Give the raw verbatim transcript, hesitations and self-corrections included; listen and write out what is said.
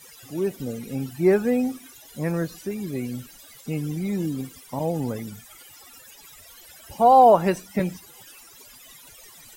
with me in giving and receiving in you only. Paul has con-